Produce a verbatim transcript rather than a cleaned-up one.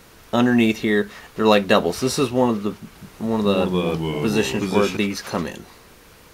underneath here, they're like doubles. This is one of the one of the, one of the positions, positions where these come in.